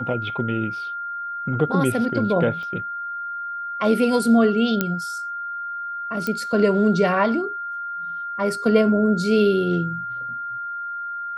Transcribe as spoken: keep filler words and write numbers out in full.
Vontade de comer isso. Nunca comi Nossa, é essas muito coisas de bom. K F C. Aí vem os molhinhos. A gente escolheu um de alho, aí escolhemos um de